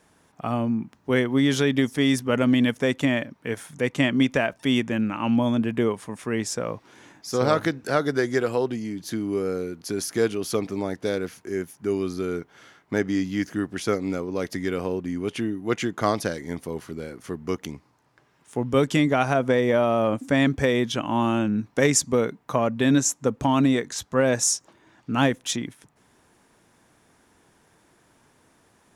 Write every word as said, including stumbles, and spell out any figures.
Um, we we usually do fees, but I mean, if they can't if they can't meet that fee, then I'm willing to do it for free. So, so, so how could how could they get a hold of you to uh, to schedule something like that? If if there was a maybe a youth group or something that would like to get a hold of you, what's your what's your contact info for that for booking? For booking, I have a uh, fan page on Facebook called Dennis the Pawnee Express Knife Chief.